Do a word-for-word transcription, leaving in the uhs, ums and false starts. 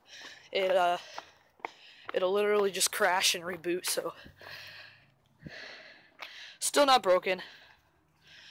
it uh, it'll literally just crash and reboot. So still not broken.